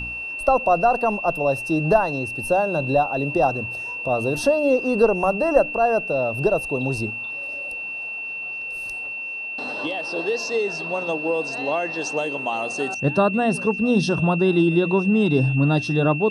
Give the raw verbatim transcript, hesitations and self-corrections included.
стал подарком от властей Дании специально для Олимпиады. По завершении игр модель отправят в городской музей. Это одна из крупнейших моделей Лего в мире. Мы начали работу